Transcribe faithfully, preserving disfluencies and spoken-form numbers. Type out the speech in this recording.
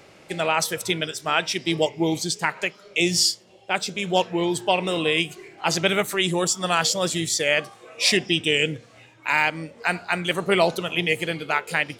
in the last fifteen minutes mad should be what Wolves' tactic is. That should be what Wolves, bottom of the league, as a bit of a free horse in the National, as you said, should be doing. Um, and, and Liverpool ultimately make it into that kind of